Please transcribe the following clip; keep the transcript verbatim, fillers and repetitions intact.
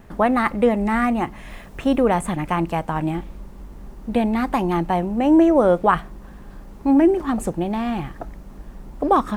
ว่าณเดือนหน้าเนี่ยพี่ดูแลสถานการณ์แกตอนเนี้ยเดือนหน้าแต่งงานไปไม่ไม่เวิร์กว่ะมึงไม่มีความสุขแน่ๆก็บอกเขา